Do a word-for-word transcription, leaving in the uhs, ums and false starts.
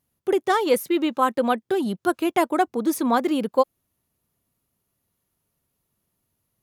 எப்படித்தான் எஸ்பிபி பாட்டு மட்டும் இப்ப கேட்டா கூட புதுசு மாதிரி இருக்கோ!